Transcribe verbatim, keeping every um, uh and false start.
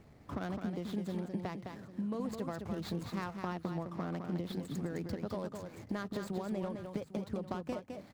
chronic conditions, and in fact, most of our patients have five or more chronic conditions. It's very typical. It's not just one. They don't fit into a bucket.